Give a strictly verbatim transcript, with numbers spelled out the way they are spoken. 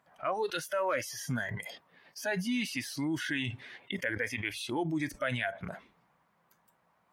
А вот оставайся с нами. Садись и слушай, и тогда тебе все будет понятно.